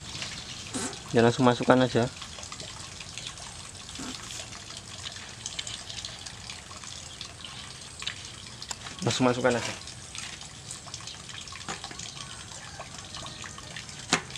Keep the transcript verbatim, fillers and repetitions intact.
Ya langsung masukkan aja. Langsung masukkan aja.